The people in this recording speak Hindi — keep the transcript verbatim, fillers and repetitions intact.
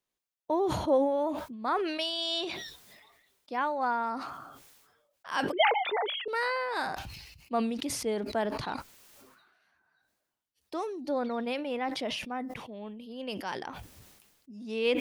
ओहो! मम्मी क्या हुआ? अब माँ मम्मी के सिर पर था। तुम दोनों ने मेरा चश्मा ढूंढ ही निकाला। ये